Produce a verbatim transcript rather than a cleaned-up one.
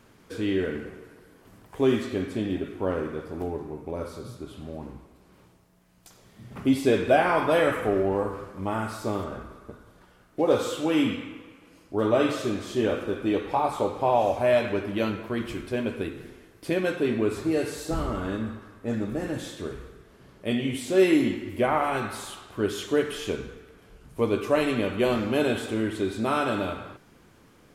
here, and please continue to pray that the Lord will bless us this morning. He said, "Thou therefore, my son." What a sweet relationship that the Apostle Paul had with the young preacher Timothy. Timothy was his son in the ministry. And you see God's prescription for the training of young ministers is not in a